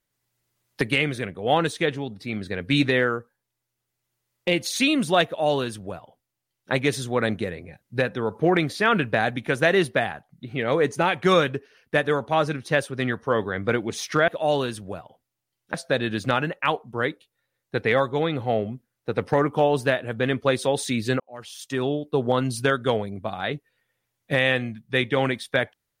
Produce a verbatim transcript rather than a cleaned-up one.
The game is going to go on as scheduled. The team is going to be there. It seems like all is well, I guess is what I'm getting at. That the reporting sounded bad because that is bad. You know, it's not good that there were positive tests within your program, but it was stress, all is well. That's that it is not an outbreak, that they are going home, that the protocols that have been in place all season are still the ones they're going by, and they don't expect